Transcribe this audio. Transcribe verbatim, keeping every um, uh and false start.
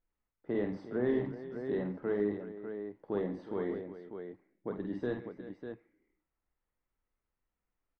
Pay and spray, stay and pray, play and sway. What did you say? What did you say?